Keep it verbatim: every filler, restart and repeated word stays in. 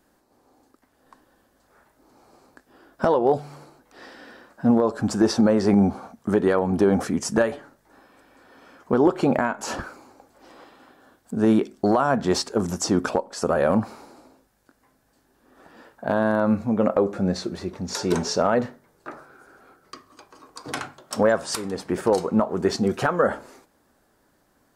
Hello all, and welcome to this amazing video I'm doing for you today. We're looking at the largest of the two clocks that I own. Um, I'm going to open this up so you can see inside. We have seen this before, but not with this new camera.